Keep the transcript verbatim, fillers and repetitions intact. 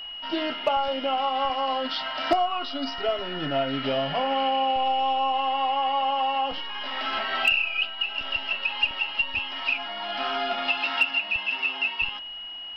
Ty pamiętasz, a waszej strony nie najdziasz.